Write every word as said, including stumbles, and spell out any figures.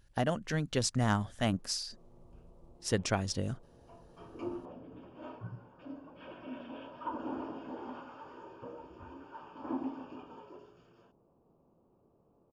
"I don't drink just now, thanks," said Trysdale.